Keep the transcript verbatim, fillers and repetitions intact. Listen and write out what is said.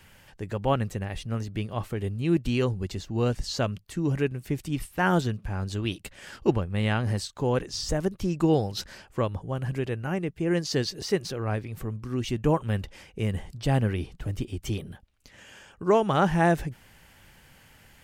The Gabon international is being offered a new deal which is worth some two hundred fifty thousand pounds a week. Aubameyang has scored seventy goals from one hundred nine appearances since arriving from Borussia Dortmund in January twenty eighteen. Roma have